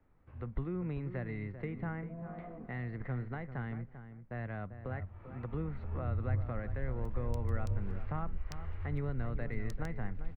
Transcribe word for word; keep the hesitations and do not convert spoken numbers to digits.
The blue means that it is daytime, and as it becomes nighttime, that uh, black, the blue, uh, the black spot right there will go over up into the top, and you will know that it is nighttime.